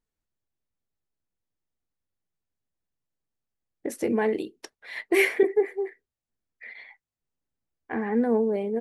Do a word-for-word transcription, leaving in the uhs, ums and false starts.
Estoy malito. Ah, no, bueno.